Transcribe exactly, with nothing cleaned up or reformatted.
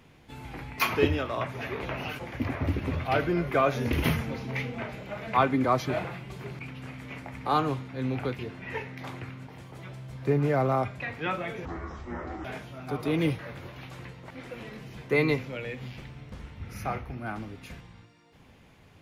Daniel Albin Gashi. Albin Gashi. Arno El Mukati. Danny Allah. Ja, danke. Totini. Danny. Salko Mujanović.